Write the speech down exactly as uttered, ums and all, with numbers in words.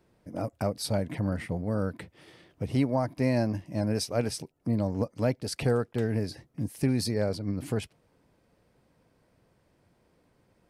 outside commercial work. But he walked in, and I just, I just, you know, liked his character, his enthusiasm in the first